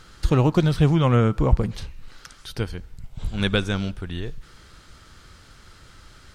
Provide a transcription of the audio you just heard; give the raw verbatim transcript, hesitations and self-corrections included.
Le reconnaîtrez-vous dans le PowerPoint ? Tout à fait. On est basé à Montpellier.